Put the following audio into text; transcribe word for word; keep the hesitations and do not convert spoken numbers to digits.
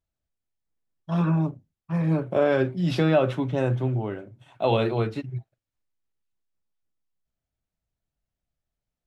啊，哎呀，呃，一生要出片的中国人啊，我我这